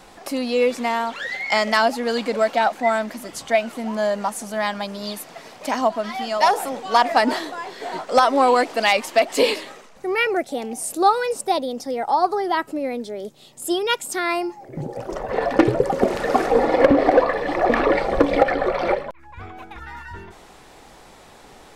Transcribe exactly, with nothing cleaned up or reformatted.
Two years now, and that was a really good workout for him because it strengthened the muscles around my knees to help him heal. That was a lot of fun. A lot more work than I expected. Remember, Kim, slow and steady until you're all the way back from your injury. See you next time.